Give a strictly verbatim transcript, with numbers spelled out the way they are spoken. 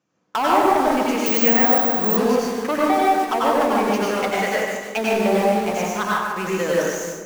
Our constitutional rules protect our natural assets and land as park reserves.